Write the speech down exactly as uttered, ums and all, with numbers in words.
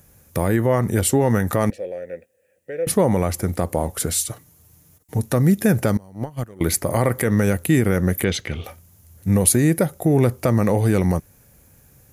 Taivaan ja Suomen kansalainen meidän suomalaisten tapauksessa. Mutta miten tämä on mahdollista arkemme ja kiireemme keskellä? No siitä kuulet tämän ohjelman